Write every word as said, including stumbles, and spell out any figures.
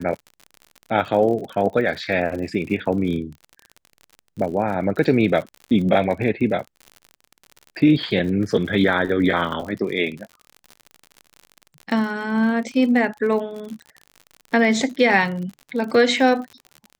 แบบอ่าเขาเขาก็อยากแชร์ในสิ่งที่เขามี แบบว่ามันก็จะมีแบบอีกบางประเภทที่แบบ ที่เขียนสนทยายาวๆให้ตัวเองอะอ่าที่แบบลงอะไรสักอย่างแล้วก็ชอบ